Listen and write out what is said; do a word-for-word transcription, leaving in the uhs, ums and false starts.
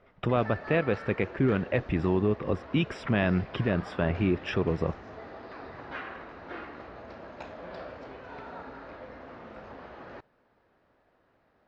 Továbbá terveztek egy külön epizódot az X-Men kilencvenhét sorozat.